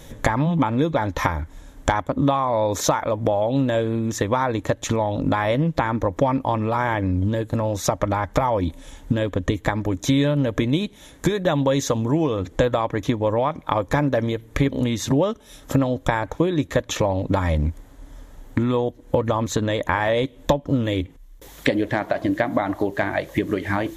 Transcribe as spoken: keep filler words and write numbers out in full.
cắm bàn nước bàn thả cả bắt đầu xạ là bóng nơi sẽ va lịch khất lòng đánh tamប្រព័ន្ធ online នៅក្នុងសប្តាហ៍ក្រោយនៅប្រទេសកម្ពុជានៅពេលនេះគឺដើម្បីសម្រួលទៅដល់ប្រជាពលរដ្ឋឲ្យកាន់តែមានភាពងាយស្រួលក្នុងការធ្វើលិខិតឆ្លងដែនលោកឧត្តមសេនីយ៍ឯកតុបនេតកញ្ញាថាតចិនកម្មបានគោលការណ៍ឯកភាពរួចហើយ